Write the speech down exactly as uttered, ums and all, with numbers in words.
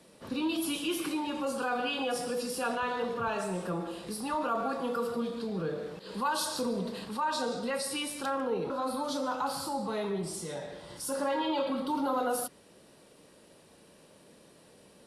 Примите искренние поздравления с профессиональным праздником, с Днем работников культуры. Ваш труд важен для всей страны. Возложена особая миссия – сохранение культурного наследия.